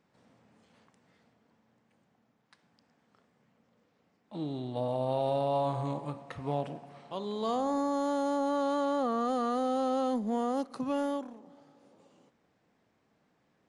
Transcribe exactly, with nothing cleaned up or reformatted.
الله أكبر الله أكبر.